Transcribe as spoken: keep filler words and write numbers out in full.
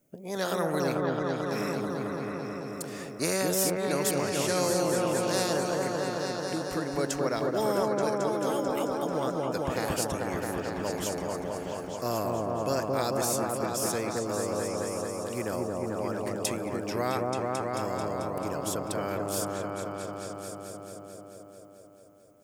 You know, I don't really, yes, you know, it's my show, I can do pretty much what I want, but I want the pastor here for the most part. Uh, but obviously for the sake of, you know, you want to continue to drop, uh, you know, sometimes